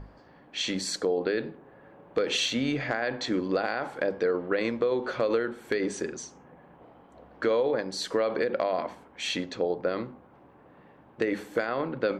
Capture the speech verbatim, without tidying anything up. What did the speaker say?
she scolded, but she had to laugh at their rainbow-colored faces. "Go and scrub it off," she told them. They found the